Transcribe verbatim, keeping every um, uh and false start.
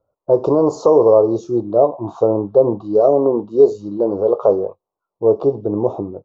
Akken ad nessaweḍ ɣer yiswi-nneɣ, nefren-d amedya n umedyaz yellan d alqayan, Wakil Ben Muḥemmed.